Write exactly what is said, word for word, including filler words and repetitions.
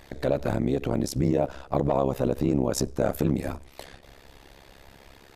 شكلت أهميتها النسبية أربعة وثلاثين فاصلة ستة بالمئة.